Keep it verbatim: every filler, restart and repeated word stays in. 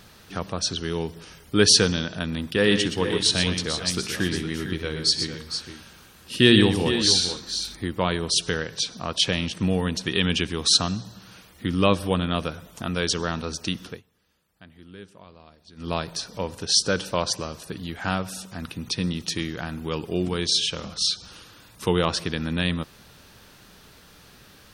Help us as we all listen and, and engage with what you're saying to us, that truly we would be those who hear your voice, who by your Spirit are changed more into the image of your Son, who love one another and those around us deeply, and who live our lives in light of the steadfast love that you have and continue to and will always show us. For we ask it in the name of